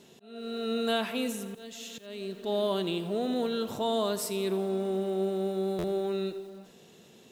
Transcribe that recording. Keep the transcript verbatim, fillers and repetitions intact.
إن حزب الشيطان هم الخاسرون.